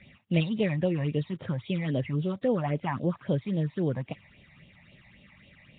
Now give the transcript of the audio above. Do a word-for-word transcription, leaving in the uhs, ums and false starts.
每一个人都有一个是可信任的，比如说对我来讲，我可信的是我的感